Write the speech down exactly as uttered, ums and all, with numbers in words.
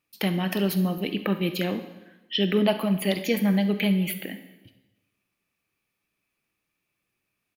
temat rozmowy i powiedział, że był na koncercie znanego pianisty.